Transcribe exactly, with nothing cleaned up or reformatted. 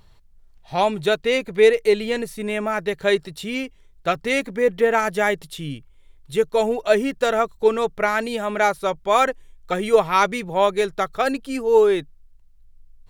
हम जतेक बेर "एलियन" सिनेमा देखैत छी ततेक बेर डेरा जाइत छी जे कहूँ एही तरहक कोनो प्राणी हमरा सब पर कहियो हावी भऽ गेल तखन की होयत।